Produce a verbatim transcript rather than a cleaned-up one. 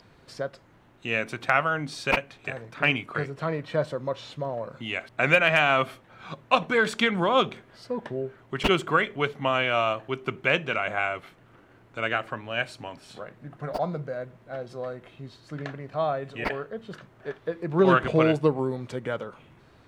set. Yeah, it's a tavern set. Yeah, tiny, tiny crate. Because the tiny chests are much smaller. Yes. And then I have a bearskin rug. So cool. Which goes great with my uh, with the bed that I have that I got from last month's. Right. You can put it on the bed as like he's sleeping beneath hides, yeah. or it just it, it really pulls it, the room together.